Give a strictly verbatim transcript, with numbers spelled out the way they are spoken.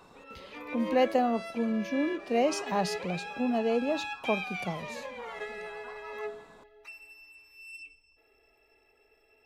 Completen el conjunt tres ascles, una d'elles corticals.